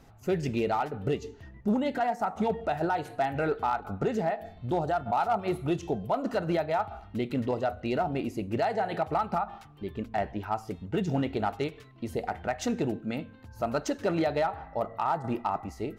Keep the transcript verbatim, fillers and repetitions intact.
Fitzgerald bridge. Pune का यह साथियों पहला स्पैंड्रेल आर्क ब्रिज है। दो हज़ार बारह में इस ब्रिज को बंद कर दिया गया, लेकिन दो हज़ार तेरह में इसे गिराए जाने का प्लान था, लेकिन ऐतिहासिक ब्रिज होने के नाते इसे अट्रैक्शन के रूप में संरक्षित कर लिया गया और आज भी आप इसे